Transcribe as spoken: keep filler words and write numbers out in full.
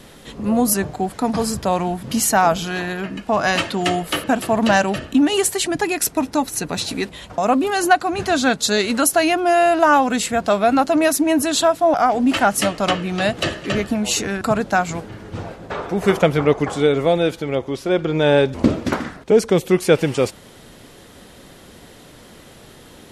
muzyków, kompozytorów, pisarzy, poetów, performerów i my jesteśmy tak jak sportowcy właściwie. Robimy znakomite rzeczy i dostajemy laury światowe, natomiast między szafą a ubikacją to robimy w jakimś korytarzu. Pufy w tamtym roku czerwone, w tym roku srebrne. To jest konstrukcja tymczasowa.